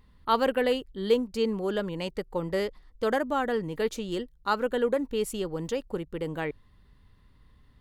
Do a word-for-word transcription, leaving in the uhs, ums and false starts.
அவர்களை லிங்க்ட்இன் மூலம் இணைத்துக் கொண்டு, தொடர்பாடல் நிகழ்ச்சியில் அவர்களுடன் பேசிய ஒன்றைக் குறிப்பிடுங்கள்.